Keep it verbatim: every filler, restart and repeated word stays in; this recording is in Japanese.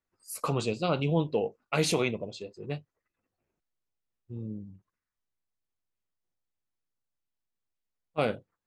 かもしれないです。だから日本と相性がいいのかもしれないですよね。うん。はい。